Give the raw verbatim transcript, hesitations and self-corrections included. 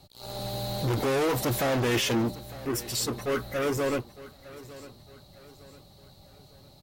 The goal of the foundation is to support Arizona